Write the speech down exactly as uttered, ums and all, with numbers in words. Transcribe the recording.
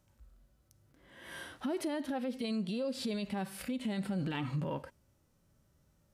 Heute treffe ich den Geochemiker Friedhelm von Blankenburg.